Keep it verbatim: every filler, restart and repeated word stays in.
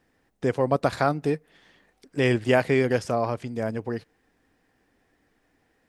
de forma tajante el viaje egresados a fin de año, por ejemplo.